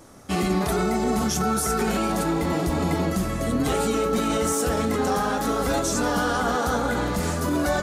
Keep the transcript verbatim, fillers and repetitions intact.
túžbu skrytú, nech je pieseň táto večná, na